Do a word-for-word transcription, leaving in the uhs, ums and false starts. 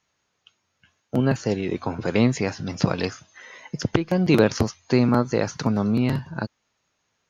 Una serie de conferencias mensuales explican diversos temas de astronomía actuales.